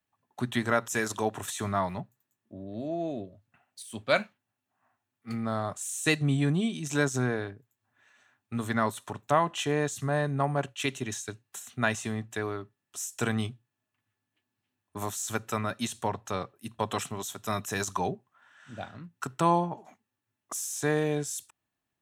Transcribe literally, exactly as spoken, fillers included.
които играят Си Ес Го професионално. Уу, супер! На седми юни излезе новина от Спортал, че сме номер четири сред най-силните страни в света на e-спорта и по-точно в света на Си Ес Го. Да. Като се